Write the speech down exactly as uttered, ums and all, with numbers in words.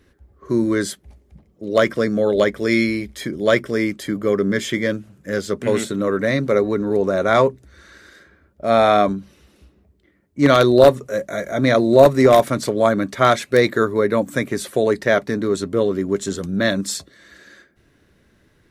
who is likely more likely to likely to go to Michigan as opposed mm-hmm. to Notre Dame, but I wouldn't rule that out. Um, you know, I love. I, I mean, I love the offensive lineman Tosh Baker, who I don't think has fully tapped into his ability, which is immense.